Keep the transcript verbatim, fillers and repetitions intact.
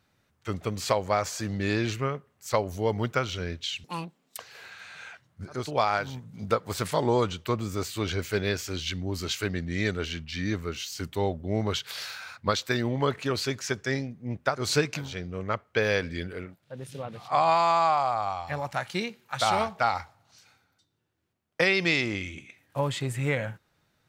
tentando salvar a si mesma, salvou a muita gente. É. Tatuagem. Você falou de todas as suas referências de musas femininas, de divas, citou algumas, mas tem uma que eu sei que você tem em tatuagem, eu sei que na pele. Tá desse lado aqui. Ah! Ela tá aqui? Achou? Tá, tá. Amy! Oh, she's here.